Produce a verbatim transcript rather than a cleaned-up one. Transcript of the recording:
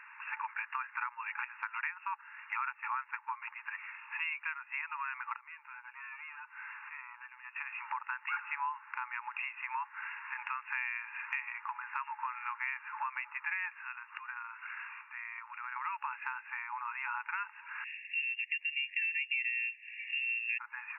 Se completó el tramo de calle San Lorenzo y ahora se avanza en Juan veintitrés. Sí, claro, siguiendo con el mejoramiento de la calidad de vida, eh, la iluminación es importantísimo, cambia muchísimo. Entonces eh, comenzamos con lo que es Juan veintitrés, a la altura de Boulevard Europa, ya hace unos días atrás.